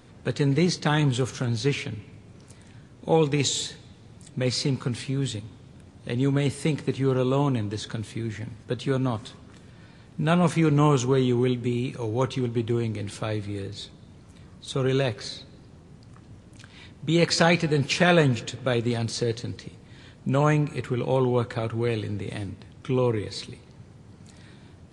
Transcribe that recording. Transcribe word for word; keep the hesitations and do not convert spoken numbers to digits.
But in these times of transition, all this may seem confusing, and you may think that you're alone in this confusion, but you're not. None of you knows where you will be or what you will be doing in five years. So relax. Be excited and challenged by the uncertainty, knowing it will all work out well in the end, gloriously.